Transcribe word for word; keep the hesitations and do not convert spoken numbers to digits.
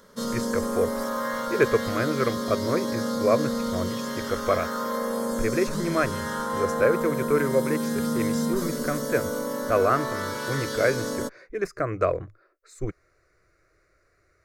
списка Forbes или топ-менеджером одной из главных технологических корпораций. Привлечь внимание, заставить аудиторию вовлечься всеми силами в контент, талантом, уникальностью или скандалом. Суть.